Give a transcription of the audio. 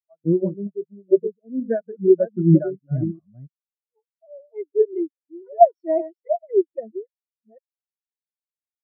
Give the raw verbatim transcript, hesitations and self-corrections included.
There wasn't any that you had to read on camera, right? Oh my goodness, yes, I everything.